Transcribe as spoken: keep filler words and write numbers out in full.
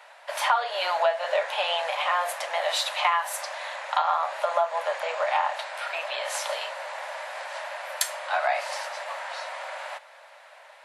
tell you whether their pain has diminished past um, the level that they were at previously. All right.